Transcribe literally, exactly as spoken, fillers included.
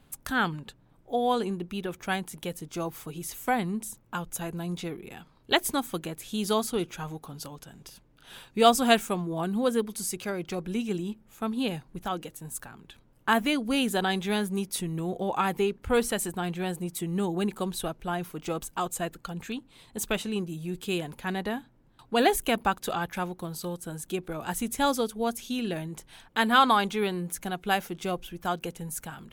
scammed, all in the bid of trying to get a job for his friends outside Nigeria. Let's not forget, he's also a travel consultant. We also heard from one who was able to secure a job legally from here without getting scammed. Are there ways that Nigerians need to know, or are there processes Nigerians need to know when it comes to applying for jobs outside the country, especially in the U K and Canada? Well, let's get back to our travel consultant, Gabriel, as he tells us what he learned and how Nigerians can apply for jobs without getting scammed.